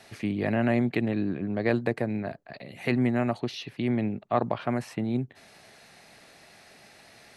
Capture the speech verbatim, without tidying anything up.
فيه. يعني انا يمكن ال- المجال ده كان حلمي ان انا اخش فيه من اربع خمس سنين.